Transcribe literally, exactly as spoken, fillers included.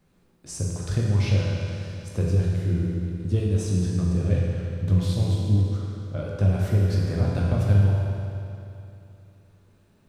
ça me coûterait moins cher. C'est-à-dire qu'il y a une asymétrie d'intérêt dans le sens où euh, tu as la flemme, et cetera. Tu n'as pas vraiment